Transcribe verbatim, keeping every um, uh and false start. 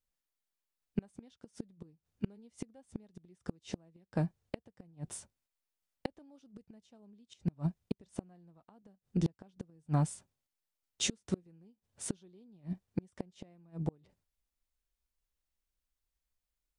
Насмешка судьбы, но не всегда смерть близкого человека — это конец. Это может быть началом личного и персонального ада для каждого из нас. Чувство вины, сожаление, нескончаемая боль.